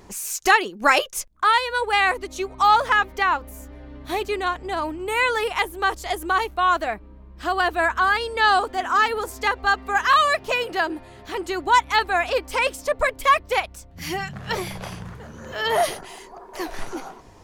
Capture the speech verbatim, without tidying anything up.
study, right? I am aware that you all have doubts. I do not know nearly as much as my father. However, I know that I will step up for our kingdom and do whatever it takes to protect it. Come on.